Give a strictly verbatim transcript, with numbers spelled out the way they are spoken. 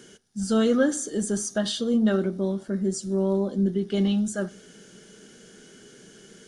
Zoilus is especially notable for his role in the beginnings of